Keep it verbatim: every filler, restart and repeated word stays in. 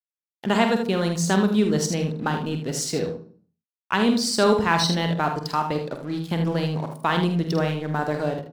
And I have a feeling some of you listening might need this too. I am so passionate about the topic of rekindling or finding the joy in your motherhood